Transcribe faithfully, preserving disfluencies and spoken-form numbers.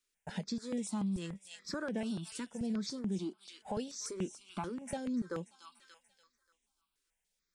はちじゅうさんねん、ソロだいいっさくめのシングル、ホイッスル、ダウンザウィンド。